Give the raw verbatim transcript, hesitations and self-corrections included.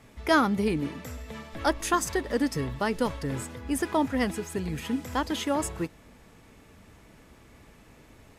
Kamdhenu, a trusted additive by doctors, is a comprehensive solution that assures quick